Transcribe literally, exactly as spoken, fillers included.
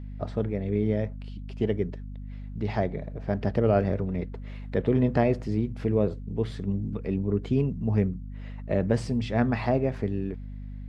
آثار جانبية ك- كتيرة جدا. دي حاجة، فانت هتبعد على الهرمونات. انت بتقول ان انت عايز تزيد في الوزن. بص، الم- البروتين مهم، آه، بس مش اهم حاجة في